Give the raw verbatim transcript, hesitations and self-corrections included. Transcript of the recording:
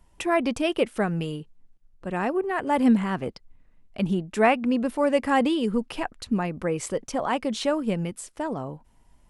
tried to take it from me, but I would not let him have it, and he dragged me before the Kadi, who kept my bracelet till I could show him its fellow.